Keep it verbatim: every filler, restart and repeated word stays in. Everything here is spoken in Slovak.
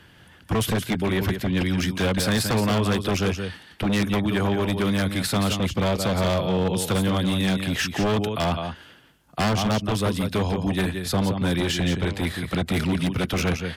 prostriedky boli efektívne využité, aby sa nestalo naozaj to, že tu niekto bude hovoriť o nejakých sanačných prácach a o odstraňovaní nejakých škôd a až na pozadí toho bude samotné riešenie pre tých, pre tých ľudí, pretože